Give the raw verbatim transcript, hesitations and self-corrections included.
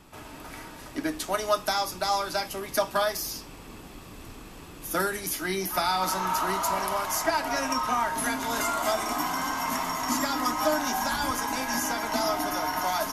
You bid twenty-one thousand dollars actual retail price. thirty-three thousand three hundred twenty-one dollars. Scott, you got a new car. Congratulations, buddy. Scott won thirty thousand eighty-seven dollars for the prize.